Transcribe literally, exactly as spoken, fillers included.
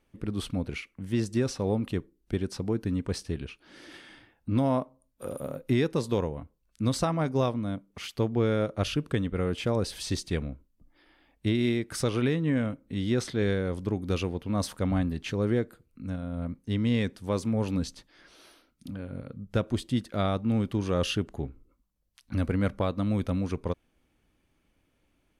предусмотришь. Везде соломки перед собой ты не постелишь. Но и это здорово. Но самое главное, чтобы ошибка не превращалась в систему. И, к сожалению, если вдруг даже вот у нас в команде человек э, имеет возможность э, допустить одну и ту же ошибку, например, по одному и тому же продукту,